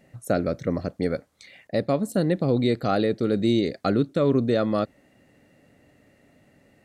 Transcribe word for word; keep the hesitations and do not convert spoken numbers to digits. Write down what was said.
සල්වතුර මහත්මියව. ඇය පවසන්නේ පහුගිය කාලය තුළදී අලුත් අවුරුද්දේ අම්මා